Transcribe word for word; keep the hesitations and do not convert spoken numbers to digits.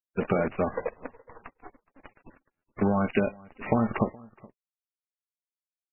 the birds are. Arrived at five o'clock.